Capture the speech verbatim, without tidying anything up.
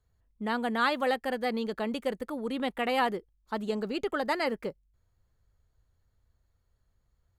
நாங்க நாய் வளர்க்கறத நீங்க கண்டிக்கிறதுக்கு உரிமை கிடையாது. அது எங்க வீட்டுக்குள்ள தான இருக்கு.